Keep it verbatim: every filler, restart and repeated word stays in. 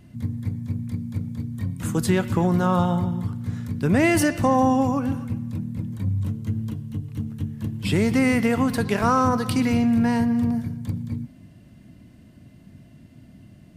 Faut dire qu'au nord de mes épaules, j'ai des, des routes grandes qui les mènent